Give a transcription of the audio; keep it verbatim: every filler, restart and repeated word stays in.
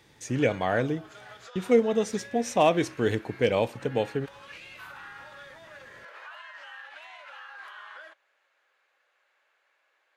Cecília Marley, e foi uma das responsáveis por recuperar o futebol feminino.